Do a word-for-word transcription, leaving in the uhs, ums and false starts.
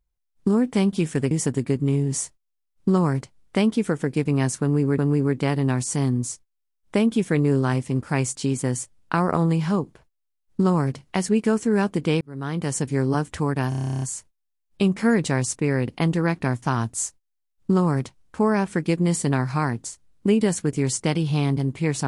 Lord, thank you for the news of the good news. Lord, thank you for forgiving us when we were when we were dead in our sins. Thank you for new life in Christ Jesus, our only hope. Lord, as we go throughout the day, remind us of your love toward us. Encourage our spirit and direct our thoughts. Lord, pour out forgiveness in our hearts, lead us with your steady hand and pierce our